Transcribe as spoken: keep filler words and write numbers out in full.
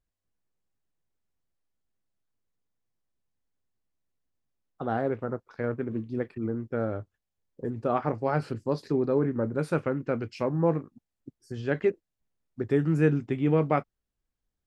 انا عارف، انا التخيلات اللي بتجيلك اللي انت انت احرف واحد في الفصل ودوري المدرسه، فانت بتشمر في الجاكيت، بتنزل تجيب اربع